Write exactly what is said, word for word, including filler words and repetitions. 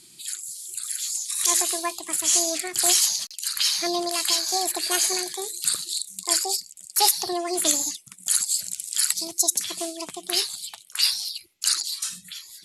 Tapos igual te pasa aquí, ajá, pues hame मिलाकर के इसको प्याज बनाते हैं और फिर चेस्ट में वहीं से मिलेगा। चलो चेस्ट खत्म करते हैं।